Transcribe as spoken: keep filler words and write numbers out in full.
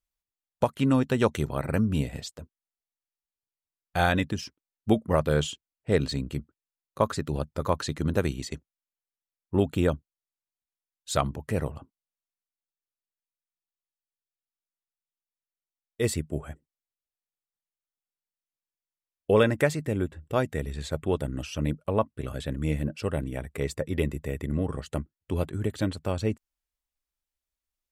Pakinoita Jokivarren miehestä. Äänitys Book Brothers, Helsinki, kaksituhattakaksikymmentäviisi. Lukija Sampo Kerola. Esipuhe. Olen käsitellyt taiteellisessa tuotannossani lappilaisen miehen sodan jälkeistä identiteetin murrosta tuhatyhdeksänsataaseitsemänkymmentä